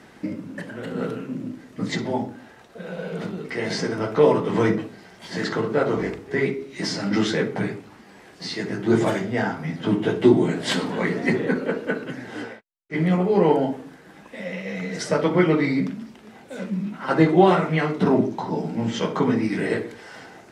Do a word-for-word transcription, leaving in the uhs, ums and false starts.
non si può eh, che essere d'accordo. Poi sei scordato che te e San Giuseppe siete due falegnami, tutte e due, insomma. Il mio lavoro è stato quello di ehm, adeguarmi al trucco, non so come dire.